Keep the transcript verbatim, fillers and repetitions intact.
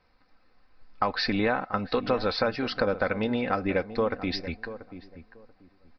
Auxiliar en tots els assajos que determini el director artístic.